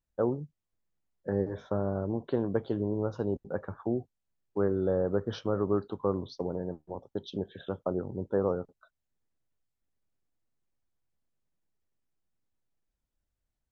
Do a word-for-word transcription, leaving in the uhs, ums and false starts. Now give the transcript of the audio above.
قوي. آه، فممكن الباك اليمين مثلا يبقى كافو، والباك الشمال روبرتو كارلوس. طبعا يعني ما اعتقدش ان في خلاف عليهم، انت ايه رايك؟